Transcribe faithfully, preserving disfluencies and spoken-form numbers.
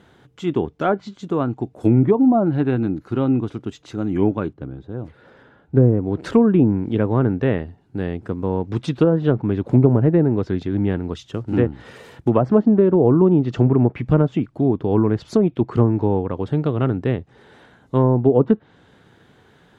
묻지도 따지지도 않고 공격만 해대는 그런 것을 또 지칭하는 용어가 있다면서요? 네, 뭐 트롤링이라고 하는데, 네, 그러니까 뭐 묻지도 따지지 않고 이제 공격만 해대는 것을 이제 의미하는 것이죠. 근데 음. 뭐 말씀하신 대로 언론이 이제 정부를 뭐 비판할 수 있고 또 언론의 습성이 또 그런 거라고 생각을 하는데, 어, 뭐 어쨌든